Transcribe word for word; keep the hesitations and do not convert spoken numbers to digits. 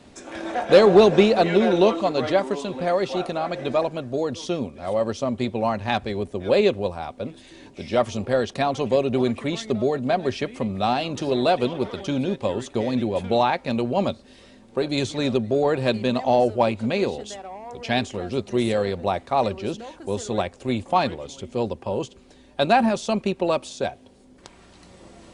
There will be a new look on the Jefferson Parish Economic Development Board soon. However, some people aren't happy with the way it will happen. The Jefferson Parish Council voted to increase the board membership from nine to eleven, with the two new posts going to a black and a woman. Previously, the board had been all white males. The chancellors of three area black colleges will select three finalists to fill the post, and that has some people upset.